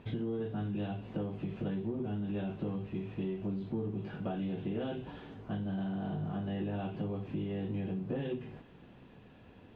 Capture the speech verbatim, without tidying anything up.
شروعت أنا لعبت في فرايبورغ، أنا لعبت في في فولسبورغ وتحب علي الريال، أنا أنا لعبت في نيورنبرغ.